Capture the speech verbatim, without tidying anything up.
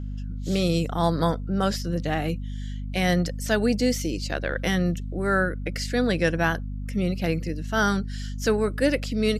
me all mo- most of the day. And so we do see each other, and we're extremely good about communicating through the phone. So we're good at communicating